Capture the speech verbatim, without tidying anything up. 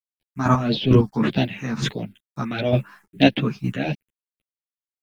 مرا از دروغ گفتن حفظ کن و مرا نه توحیدت